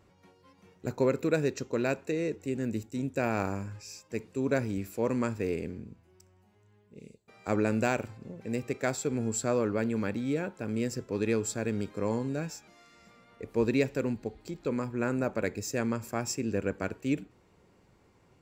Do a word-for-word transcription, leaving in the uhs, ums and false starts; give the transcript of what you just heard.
Las coberturas de chocolate tienen distintas texturas y formas de eh, ablandar, ¿no? En este caso hemos usado el baño María, también se podría usar en microondas. Eh, podría estar un poquito más blanda para que sea más fácil de repartir.